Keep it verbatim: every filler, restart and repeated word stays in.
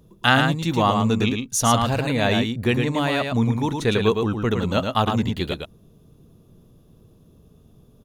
Annuity വാങ്ങുന്നതിൽ സാധാരണയായി ഗണ്യമായ മുൻകൂർ ചെലവ് ഉൾപ്പെടുമെന്ന് അറിഞ്ഞിരിക്കുക.